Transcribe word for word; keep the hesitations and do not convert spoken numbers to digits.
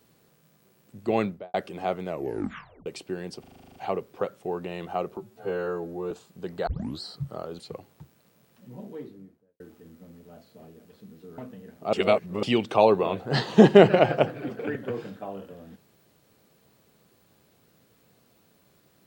going back and having that experience of how to prep for a game, how to prepare with the guys. Uh, so. In what ways are you better than when we last saw you? I guess in Missouri. One thing, you know, I about healed collarbone. Pretty broken collarbone.